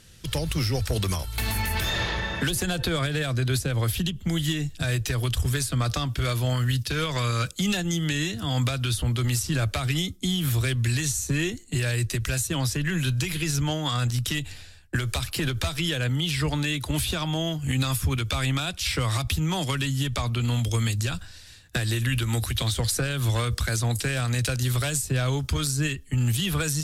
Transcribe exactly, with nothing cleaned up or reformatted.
Autant toujours pour demain. Le sénateur L R des Deux-Sèvres, Philippe Mouillet, a été retrouvé ce matin peu avant huit heures, euh, inanimé en bas de son domicile à Paris, ivre et blessé, et a été placé en cellule de dégrisement, a indiqué le parquet de Paris à la mi-journée, confirmant une info de Paris Match, rapidement relayée par de nombreux médias. L'élu de Montcoutan-sur-Sèvre présentait un état d'ivresse et a opposé une vive résistance